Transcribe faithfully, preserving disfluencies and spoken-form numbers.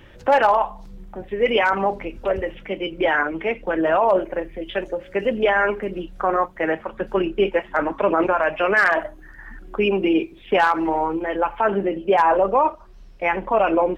però consideriamo che quelle schede bianche, quelle oltre seicento schede bianche, dicono che le forze politiche stanno provando a ragionare, quindi siamo nella fase del dialogo, è ancora lontano